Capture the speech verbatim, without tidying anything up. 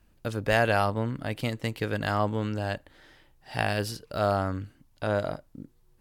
of a bad album. I can't think of an album that has um, a